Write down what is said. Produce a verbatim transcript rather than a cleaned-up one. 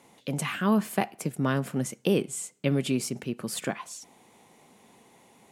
into how effective mindfulness is in reducing people's stress.